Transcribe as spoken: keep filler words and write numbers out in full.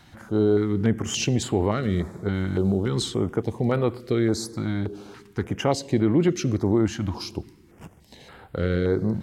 Najprostszymi słowami mówiąc, katechumenat to jest taki czas, kiedy ludzie przygotowują się do chrztu.